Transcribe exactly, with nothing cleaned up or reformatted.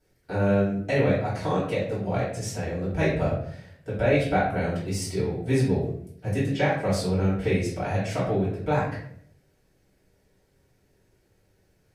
Um, anyway, I can't get the white to stay on the paper. The beige background is still visible. I did the Jack Russell and I'm pleased, but I had trouble with the black.